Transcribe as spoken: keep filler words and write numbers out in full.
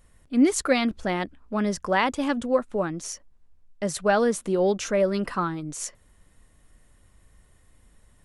In this grand plant, one is glad to have dwarf ones, as well as the old trailing kinds.